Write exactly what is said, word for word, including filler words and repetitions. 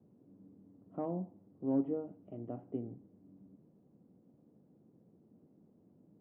Hal Roger and Dustin